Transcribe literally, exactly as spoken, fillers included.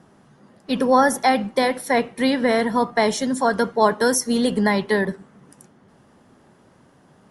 It was at that factory where her passion for the potter's wheel ignited.